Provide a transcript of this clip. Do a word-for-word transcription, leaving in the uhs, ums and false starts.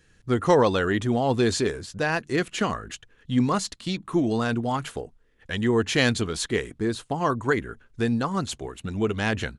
The corollary to all this is that, if charged, you must keep cool and watchful, and your chance of escape is far greater than non-sportsmen would imagine.